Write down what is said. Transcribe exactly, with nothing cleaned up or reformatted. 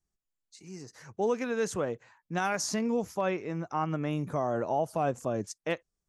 Jesus. Well, look at it this way. Not a single fight in on the main card, all five fights. It,